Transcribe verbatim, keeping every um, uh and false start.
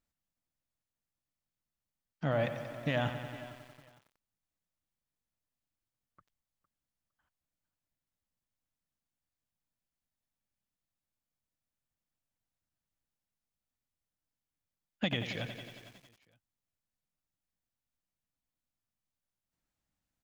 All right. Yeah. I get you.